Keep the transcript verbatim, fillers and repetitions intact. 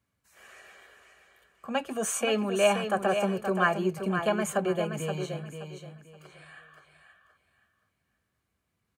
Como é que você, é que mulher, está tratando o teu marido que não quer mais saber da igreja?